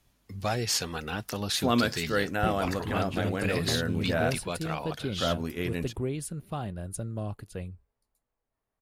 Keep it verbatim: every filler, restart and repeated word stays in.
Va esamenat a la Ciutadella right now. I'm looking out my window here and we got probably eight inches. With degrees in finance and marketing.